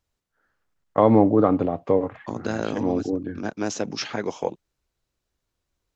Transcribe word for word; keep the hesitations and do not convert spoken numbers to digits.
اه موجود عند العطار. اه، ده يعني شيء هم موجود يعني. ما, ما سابوش حاجة خالص.